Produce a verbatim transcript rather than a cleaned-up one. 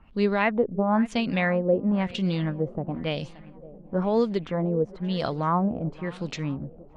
We arrived at Vaughan Saint Mary late in the afternoon of the second day. The whole of the journey was to me a long and tearful dream.